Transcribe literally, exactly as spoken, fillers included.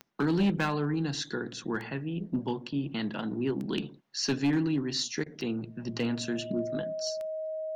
Early ballerina skirts were heavy, bulky, and unwieldy, severely restricting the dancer's movements.